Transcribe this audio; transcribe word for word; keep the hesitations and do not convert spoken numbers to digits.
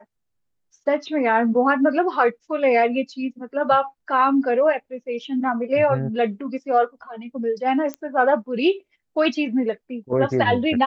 सच में यार बहुत मतलब हर्टफुल है यार ये चीज। मतलब आप काम करो, अप्रिसिएशन ना मिले और हम्म, लड्डू किसी और को खाने को मिल जाए ना, इससे ज्यादा बुरी कोई चीज नहीं लगती। कोई मतलब चीज नहीं सैलरी ना